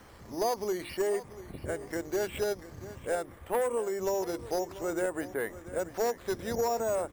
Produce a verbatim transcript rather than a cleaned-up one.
lovely shape and condition, and totally loaded, folks, with everything. And folks, if you want to